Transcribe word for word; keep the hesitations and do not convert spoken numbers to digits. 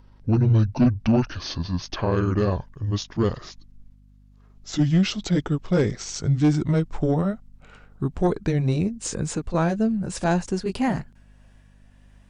One of my good Dorcases is tired out and must rest. So you shall take her place and visit my poor, report their needs, and supply them as fast as we can.